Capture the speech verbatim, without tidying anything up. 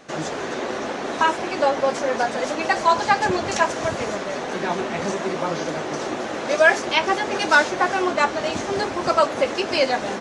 পাঁচ থেকে দশ বছরের বাচ্চা, এবং এটা কত টাকার মধ্যে কাজ করতে হবে? এটা আমরা এক হাজার থেকে বারোশো টাকা। এবার এক হাজার থেকে বারোশো টাকার মধ্যে আপনাদের এই সুন্দর কোকা পাউচ সেটটি পেয়ে যাবেন।